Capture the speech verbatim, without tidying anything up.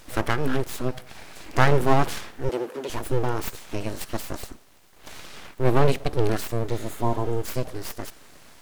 Vergangenheit zurück, dein Wort, in dem du dich offenbarst, Herr Jesus Christus. Wir wollen dich bitten, dass du diese Forderung segnest, dass